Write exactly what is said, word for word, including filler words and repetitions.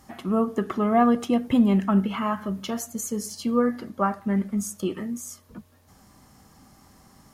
Barrett wrote the plurality opinion on behalf of Justices Stewart, Blackmun and Stevens.